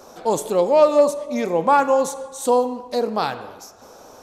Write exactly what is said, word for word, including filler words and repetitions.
Ostrogodos y romanos son hermanos.